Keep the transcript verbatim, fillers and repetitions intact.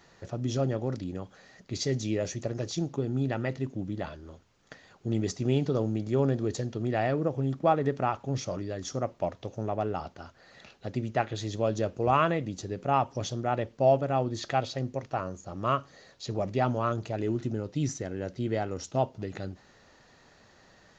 del fabbisogno a Gordino, che si aggira sui trentacinquemila metri cubi l'anno. Un investimento da un milione e duecentomila euro con il quale Desprats consolida il suo rapporto con la vallata. L'attività che si svolge a Polane, dice Desprats, può sembrare povera o di scarsa importanza, ma se guardiamo anche alle ultime notizie relative allo stop del cantiere